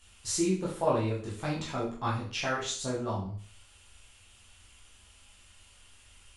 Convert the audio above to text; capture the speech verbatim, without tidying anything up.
See the folly of the faint hope I had cherished so long.